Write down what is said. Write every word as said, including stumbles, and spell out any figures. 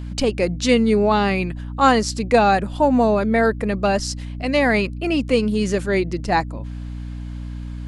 take a genuine, honest-to-God Homo Americanibus, and there ain't anything he's afraid to tackle.